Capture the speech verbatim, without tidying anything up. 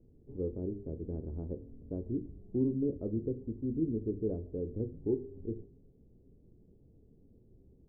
व्यापारिक साझेदार रहा है। साथ ही पूर्व में अभी तक किसी भी मिस्र के राष्ट्राध्यक्ष को इस